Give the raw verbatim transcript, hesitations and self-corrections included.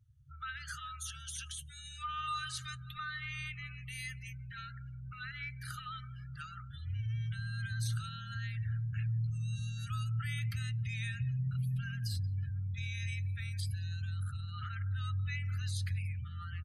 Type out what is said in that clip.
Wij gaan zuster spoorloos verdwijnen in die, die dag. Wij gaan daaronder is geleid. Met koerel brigadier geflitst. Die die vensterige hart op en geskreeuw maar